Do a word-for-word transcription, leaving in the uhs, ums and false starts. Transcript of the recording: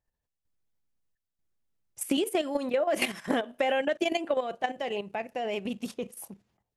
Sí, según yo, o sea, pero no tienen como tanto el impacto de B T S.